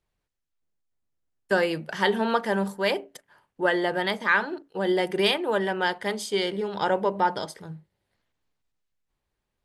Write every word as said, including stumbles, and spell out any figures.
طيب هل هما كانوا اخوات ولا بنات عم ولا جيران ولا ما كانش ليهم قرابة ببعض اصلا؟